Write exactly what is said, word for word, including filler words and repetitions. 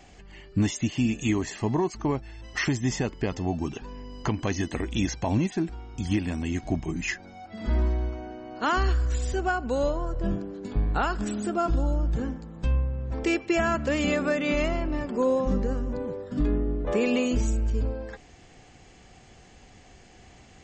На стихи Иосифа Бродского шестьдесят пятого года. Композитор и исполнитель Елена Якубович. Ах, свобода, ах, свобода, ты пятое время года, ты листик